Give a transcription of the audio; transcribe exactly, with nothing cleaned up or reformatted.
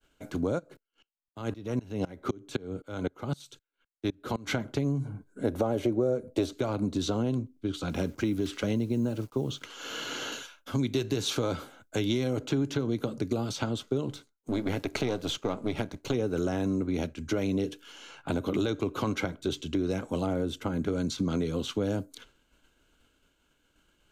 to work. I did anything I could to earn a crust. Did contracting, advisory work, did garden design, because I'd had previous training in that, of course. And we did this for a year or two till we got the glass house built. We, we had to clear the scrub, we had to clear the land, we had to drain it, and I got local contractors to do that while I was trying to earn some money elsewhere.